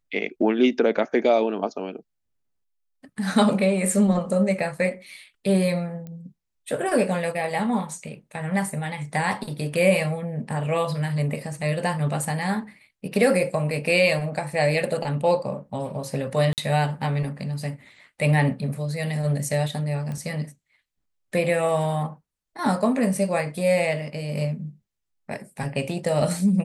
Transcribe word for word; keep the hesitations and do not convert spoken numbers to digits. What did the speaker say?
eh, un litro de café cada uno más o menos. Ok, es un montón de café. Em, yo creo que con lo que hablamos, eh, para una semana está y que quede un arroz, unas lentejas abiertas, no pasa nada. Y creo que con que quede un café abierto tampoco, o, o se lo pueden llevar, a menos que, no sé, tengan infusiones donde se vayan de vacaciones. Pero, no, cómprense cualquier eh, pa- paquetito